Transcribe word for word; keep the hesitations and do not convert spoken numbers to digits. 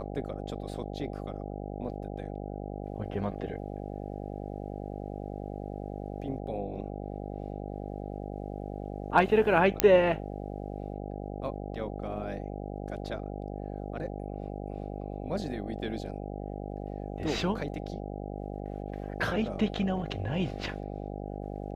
ってからちょっとそっち行くから待ってて。オッケー、待ってる。ピンポーン。開いてるから入って。あ、了解。ガチャ。あれマジで浮いてるじゃん。でしょ？快適？快適なわけないじゃん。